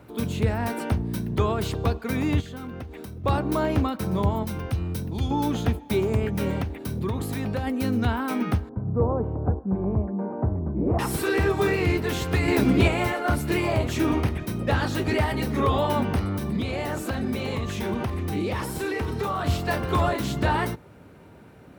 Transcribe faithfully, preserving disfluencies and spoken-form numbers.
Стучать дождь по крышам под моим окном, лужи в пене, вдруг свидание нам дождь отменит. Если выйдешь ты мне навстречу, даже грянет гром, не замечу. Если в дождь такой ждать